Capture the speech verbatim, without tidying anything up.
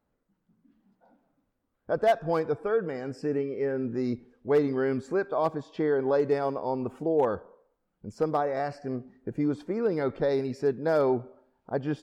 At that point, the third man sitting in the waiting room slipped off his chair and lay down on the floor. And somebody asked him if he was feeling okay, and he said, "No, I just